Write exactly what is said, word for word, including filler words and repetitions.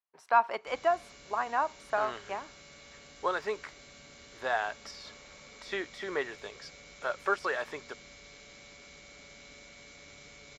stuff, it, it does line up, so, mm. yeah. Well, I think that two two major things. Uh, firstly, I think the